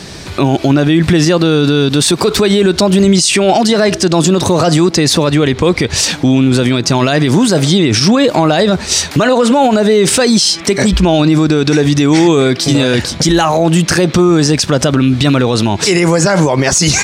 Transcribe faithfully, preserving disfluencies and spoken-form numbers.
On avait eu le plaisir de, de, de se côtoyer le temps d'une émission en direct dans une autre radio, T S O Radio à l'époque, où nous avions été en live et vous aviez joué en live. Malheureusement, on avait failli techniquement au niveau de, de la vidéo, euh, qui, euh, qui, qui l'a rendu très peu exploitable, bien malheureusement. Et les voisins vous remercient.